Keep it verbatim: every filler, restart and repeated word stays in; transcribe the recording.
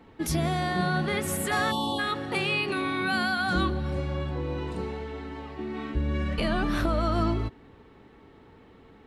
Tell there's something wrong. Your hope.